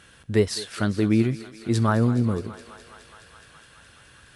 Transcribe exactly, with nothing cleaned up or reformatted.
This, friendly reader, is my only motive.